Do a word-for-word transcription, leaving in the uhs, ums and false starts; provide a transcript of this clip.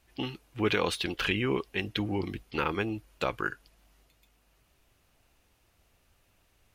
Wurde aus dem Trio ein Duo mit Namen Double.